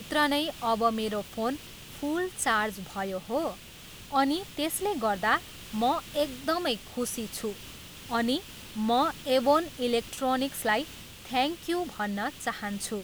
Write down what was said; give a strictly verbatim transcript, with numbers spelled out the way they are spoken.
भित्र नै अब मेरो फोन फुल चार्ज भयो हो अनि त्यसले गर्दा म एकदमै खुसी छु अनि म एभोन इलेक्ट्रोनिक्सलाई थ्याङ्क यू भन्न चाहन्छु।